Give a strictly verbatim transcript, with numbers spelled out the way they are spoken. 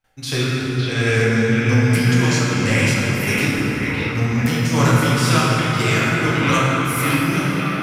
til øh, nogle videoer, som NASA har fik. Nogle videoer, der viser jægerbiler, filmene,